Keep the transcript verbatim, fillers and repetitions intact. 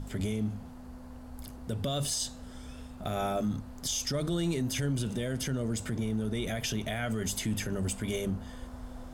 for game. The Buffs, um, struggling in terms of their turnovers per game, though they actually average two turnovers per game.